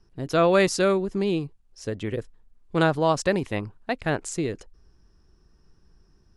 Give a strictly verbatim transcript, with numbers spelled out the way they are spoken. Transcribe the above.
"It's always so with me," said Judith. "When I've lost anything, I can't see it."